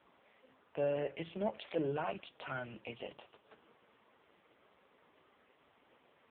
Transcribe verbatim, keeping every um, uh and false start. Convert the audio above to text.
The, it's not the light tan, is it?